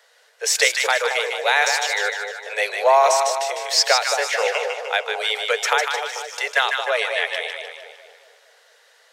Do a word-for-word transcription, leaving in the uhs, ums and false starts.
the state title game last year, and they lost to Scott Central, I believe, but Tigers did not play in that game.